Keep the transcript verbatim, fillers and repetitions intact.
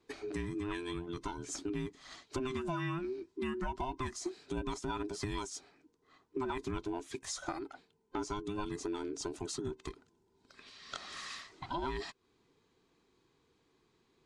Nej, nej, inte alls. För det, för det var det är bra på Apex. Det är bästa världen på C S. Man märkte att det var fixstjärna. Alltså att det var liksom en som folk såg upp till. Ja.